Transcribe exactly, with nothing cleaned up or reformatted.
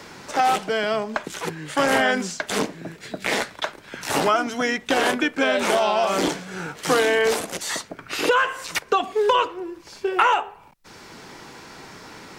Have them friends, ones we can depend on. Friends. Shut the fuck up!